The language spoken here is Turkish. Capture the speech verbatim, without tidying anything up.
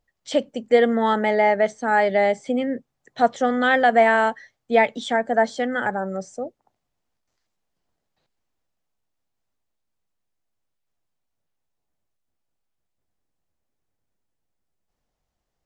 çektikleri muamele vesaire. Senin patronlarla veya diğer iş arkadaşlarınla aran nasıl?